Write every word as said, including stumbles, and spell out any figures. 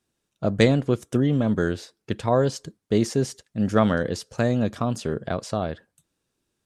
A band with three members, guitarist, bassist, and drummer is playing a concert outside.